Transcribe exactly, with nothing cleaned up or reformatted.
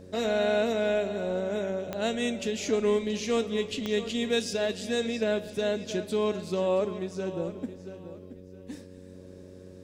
همین که شروع می شد یکی یکی به سجده می رفتن، چطور زار می زدن.